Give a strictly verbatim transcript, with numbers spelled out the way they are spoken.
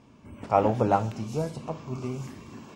Kalau belang tiga cepat bude.